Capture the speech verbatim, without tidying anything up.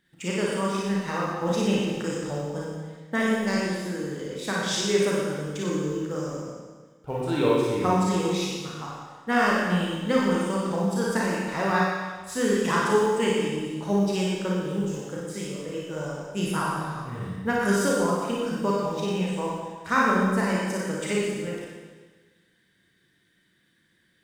觉得说现在台湾国际内已经可以通婚，那应该就是像十月份可能就有一个同志游行，同志游行嘛，哈。那你认为说同志在台湾是亚洲最给空间跟民主跟自由的一个地方嘛？嗯。那可是我听很多同性恋说，他们在这个圈子里面